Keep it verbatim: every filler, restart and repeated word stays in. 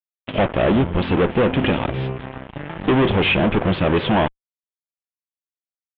Trois tailles pour s'adapter à toutes les races. Et votre chien peut conserver son